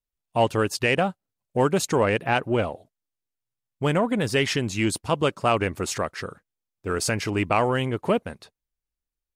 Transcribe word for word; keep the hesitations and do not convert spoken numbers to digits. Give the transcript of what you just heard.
alter its data, or destroy it at will. When organizations use public cloud infrastructure, they're essentially borrowing equipment.